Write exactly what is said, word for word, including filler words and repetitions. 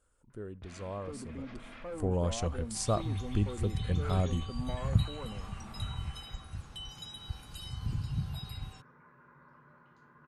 Very desirous of it, for I shall have Sutton, Bedford and Hardy.